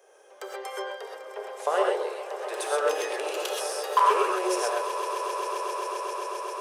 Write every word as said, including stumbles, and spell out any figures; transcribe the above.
Finally, determine your needs. Gateways have